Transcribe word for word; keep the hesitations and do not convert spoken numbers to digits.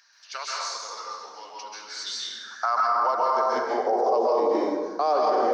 Just for the purpose of today's scene. Um, what the people of Gauteng are